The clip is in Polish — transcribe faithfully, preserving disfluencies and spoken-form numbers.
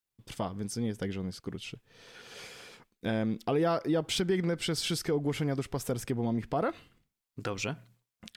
trwa, więc to nie jest tak, że on jest krótszy. Um, ale ja, ja przebiegnę przez wszystkie ogłoszenia duszpasterskie, bo mam ich parę. Dobrze.